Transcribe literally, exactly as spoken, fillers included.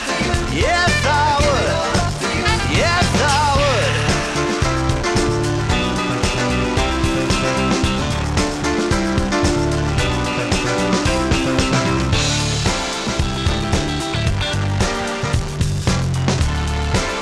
Yes, I would. Yes, I would.